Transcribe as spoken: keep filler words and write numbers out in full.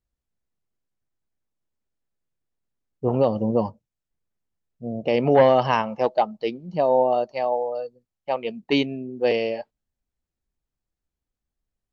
Đúng rồi, đúng rồi. Ừ, cái mua hàng theo cảm tính, theo theo theo niềm tin về.